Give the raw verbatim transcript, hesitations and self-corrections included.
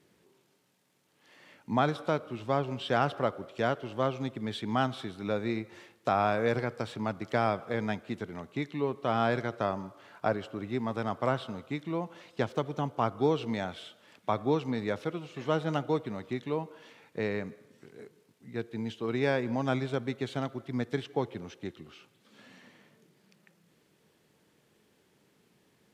Μάλιστα, τους βάζουν σε άσπρα κουτιά, τους βάζουν και με σημάνσεις, δηλαδή τα έργα τα σημαντικά έναν κίτρινο κύκλο, τα έργα τα αριστουργήματα ένα πράσινο κύκλο και αυτά που ήταν παγκόσμιας, παγκόσμια ενδιαφέροντος τους βάζει έναν κόκκινο κύκλο. Ε, για την ιστορία, η Μόνα Λίζα μπήκε σε ένα κουτί με τρεις κόκκινους κύκλους.